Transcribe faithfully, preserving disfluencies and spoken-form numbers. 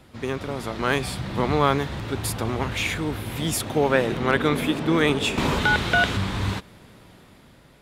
Bem atrasado, mas vamos lá, né? Putz, tá mó chuvisco, velho. Tomara que eu não fique doente.